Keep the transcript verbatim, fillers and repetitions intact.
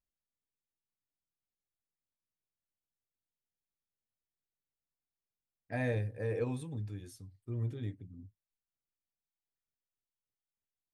É, é, eu uso muito isso. Tudo muito líquido.